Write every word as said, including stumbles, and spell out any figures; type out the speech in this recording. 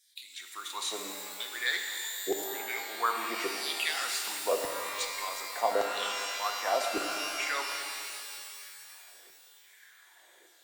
King's your first listen every day. Available wherever you get your podcasts. We love some positive comments. Podcast with the show.